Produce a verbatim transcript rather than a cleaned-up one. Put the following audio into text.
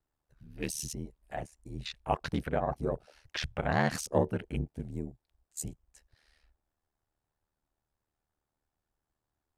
Wissen Sie, es ist Aktivradio, Gesprächs- oder Interviewzeit.